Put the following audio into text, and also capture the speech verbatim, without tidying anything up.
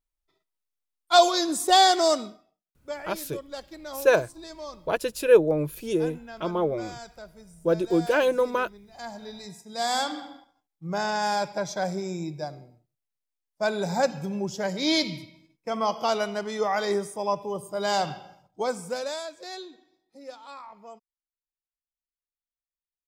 ase sɛ wakyekyere wɔn fie ama wɔn wɔde odwan no ma مات شهيدا فالهدم شهيد كما قال النبي عليه الصلاة والسلام والزلازل هي أعظم